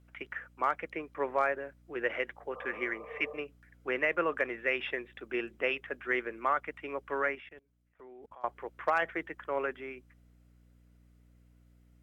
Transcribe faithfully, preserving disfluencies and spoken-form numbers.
marketing provider with a headquarters here in Sydney. We enable organizations to build data-driven marketing operations through our proprietary technology